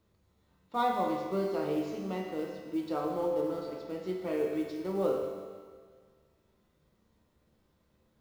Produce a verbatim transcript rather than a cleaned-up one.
Five of its birds are Asian macaques, which are among the most expensive parrot breeds in the world.